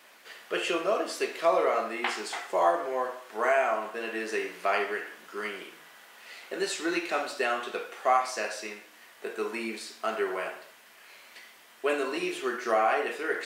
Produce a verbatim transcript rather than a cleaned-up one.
But you'll notice the color on these is far more brown than it is a vibrant green. And this really comes down to the processing that the leaves underwent. When the leaves were dried, if they're